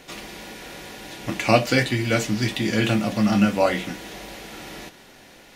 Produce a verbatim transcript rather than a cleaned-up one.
Und tatsächlich lassen sich die Eltern ab und an erweichen.